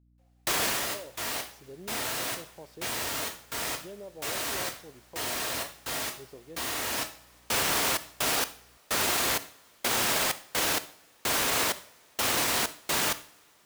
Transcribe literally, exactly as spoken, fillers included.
Or, c'est l'administration française, bien avant l'instauration du franc C F A, les organise.